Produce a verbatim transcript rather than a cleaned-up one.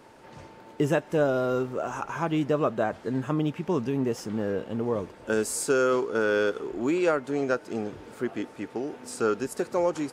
Is that uh, how do you develop that, and how many people are doing this in the in the world? Uh, so uh, we are doing that in three pe people. So this technology